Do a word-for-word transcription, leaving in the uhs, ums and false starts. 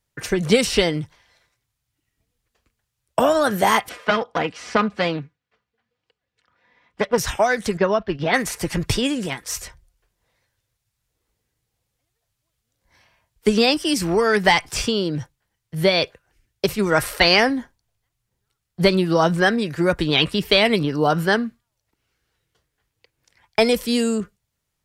tradition, all of that felt like something that was hard to go up against, to compete against. The Yankees were that team that if you were a fan, then you loved them. You grew up a Yankee fan and you loved them. And if you